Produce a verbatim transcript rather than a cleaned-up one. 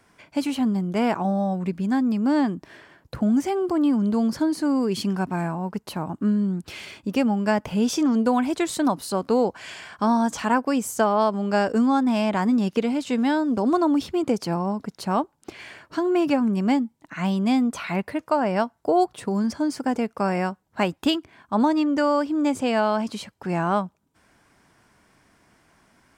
해주셨는데 어, 우리 미나님은 동생분이 운동선수이신가 봐요. 그쵸? 음, 이게 뭔가 대신 운동을 해줄 순 없어도 어, 잘하고 있어, 뭔가 응원해 라는 얘기를 해주면 너무너무 힘이 되죠. 그쵸? 황미경님은 아이는 잘 클 거예요. 꼭 좋은 선수가 될 거예요. 화이팅! 어머님도 힘내세요 해주셨고요.